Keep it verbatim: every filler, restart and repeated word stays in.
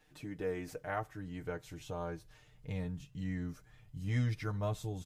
two days after you've exercised and you've used your muscles